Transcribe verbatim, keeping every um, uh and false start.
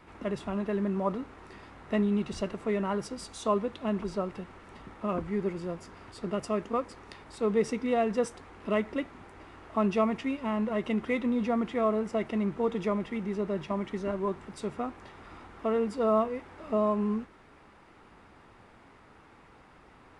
that is finite element model. Then you need to set up for your analysis, solve it, and result it, uh, view the results. So that's how it works. So basically I'll just right click on geometry, and I can create a new geometry, or else I can import a geometry. These are the geometries I've worked with so far. Or else uh, um,